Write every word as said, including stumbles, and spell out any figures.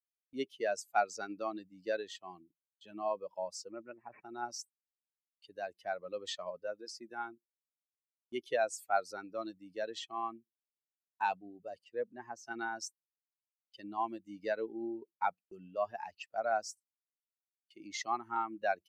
یکی از فرزندان دیگرشان جناب قاسم بن الحسن است که در کربلا به شهادت رسیدند. یکی از فرزندان دیگرشان ابوبکر بن حسن است که نام دیگر او عبدالله اکبر است که ایشان هم در